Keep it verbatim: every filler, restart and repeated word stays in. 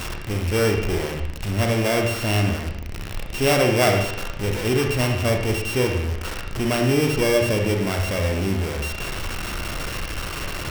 was very poor and had a large family. She had a wife with eight or ten helpless children, whom I knew as well as I did my fellow Negroes.